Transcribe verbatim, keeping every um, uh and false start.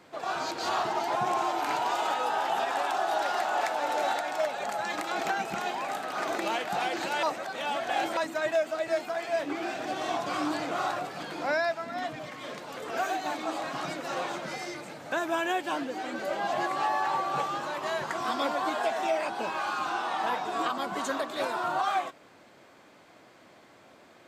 আমার পিছনটা ক্লিয়ার রাখো, আমার পিছনটা ক্লিয়ার রাখো।